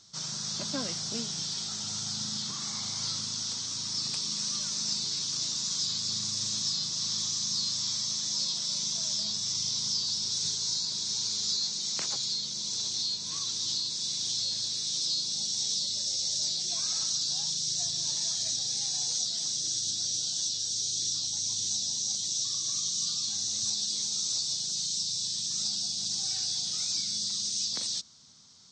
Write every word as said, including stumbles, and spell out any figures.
That's how they sleep.